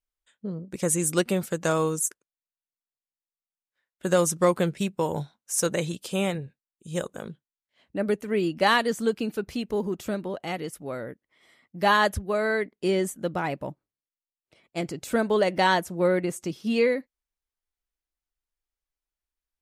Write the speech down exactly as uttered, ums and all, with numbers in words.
because he's looking for those, for those broken people so that he can heal them. Number three, God is looking for people who tremble at his word. God's word is the Bible. And to tremble at God's word is to hear